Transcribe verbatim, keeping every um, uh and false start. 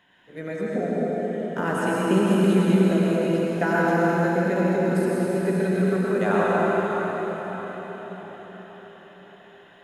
Quer ver mais um pouco. Ah, se ele tem um nível também que está diminuindo a temperatura, a temperatura corporal.